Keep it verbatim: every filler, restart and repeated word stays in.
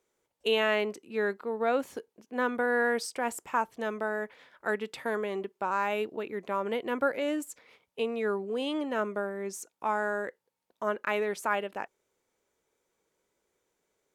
And your growth number, stress path number are determined by what your dominant number is, and your wing numbers are on either side of that.